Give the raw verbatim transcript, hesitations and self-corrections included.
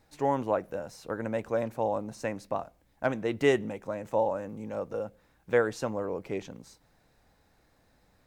storms like this are going to make landfall in the same spot. I mean, they did make landfall in, you know, the very similar locations.